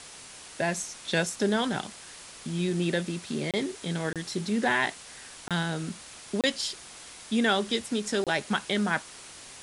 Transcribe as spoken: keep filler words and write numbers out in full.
That's just a no-no. You need a V P N in order to do that, um, which, you know, gets me to like my in my